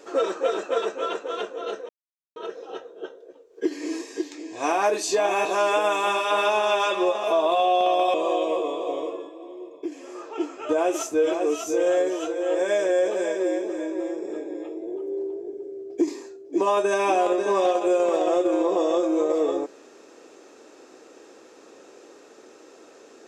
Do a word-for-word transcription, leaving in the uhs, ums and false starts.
هر شب آه دست حسین مادر مادر